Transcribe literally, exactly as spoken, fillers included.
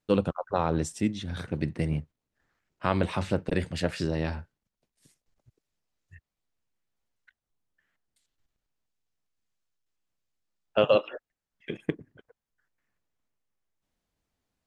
اقول لك انا هطلع على الستيج هخرب الدنيا. هعمل حفله التاريخ ما شافش زيها.